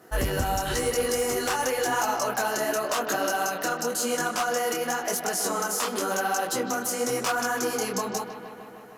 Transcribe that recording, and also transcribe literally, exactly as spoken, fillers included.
Otalero, otala, cappuccina, ballerina, espresso una signora, cimpanzini, bananini, bom bom.